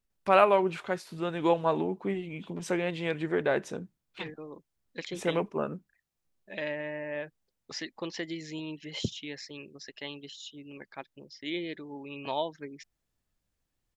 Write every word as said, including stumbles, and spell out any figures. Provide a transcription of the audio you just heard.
parar logo de ficar estudando igual um maluco e, e começar a ganhar dinheiro de verdade, sabe? Eu, eu te Esse é meu entendo. plano. É, você, quando você diz em investir, assim, você quer investir no mercado financeiro, em imóveis?